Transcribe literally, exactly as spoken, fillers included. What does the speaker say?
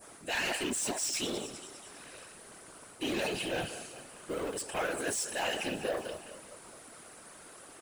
Vatican sixteen. The Evangela Road is part of this Vatican building.